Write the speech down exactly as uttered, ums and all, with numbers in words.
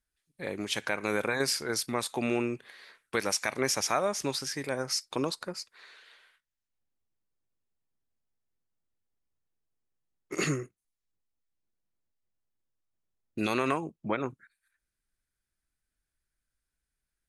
Hay mucha carne de res. Es más común, pues, las carnes asadas. No sé si las conozcas. No, no, no. Bueno,